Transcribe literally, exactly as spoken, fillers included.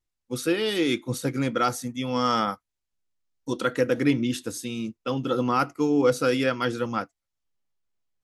Você consegue lembrar assim de uma outra queda gremista assim tão dramática ou essa aí é mais dramática?